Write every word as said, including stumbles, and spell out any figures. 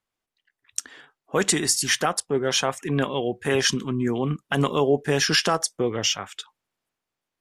Heute ist die Staatsbürgerschaft in der Europäischen Union eine europäische Staatsbürgerschaft.